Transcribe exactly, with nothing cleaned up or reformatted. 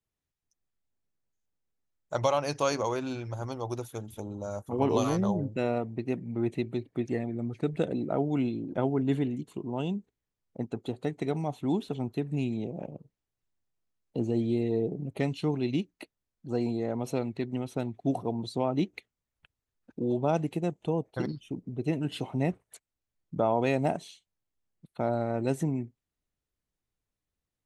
عباره عن ايه طيب، او ايه المهام الموجوده في ال في ال في هو الاونلاين الاونلاين او؟ انت بت... بت... بت... بت... يعني لما تبدا الاول اول ليفل ليك في الاونلاين، انت بتحتاج تجمع فلوس عشان تبني زي مكان شغل ليك، زي مثلا تبني مثلا كوخ او مزرعه ليك. وبعد كده بتقعد تنقل ش- بتنقل شحنات بعربيه نقل. فلازم